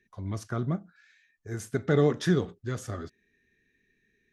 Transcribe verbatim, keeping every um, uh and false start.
con más calma. Este, pero chido, ya sabes.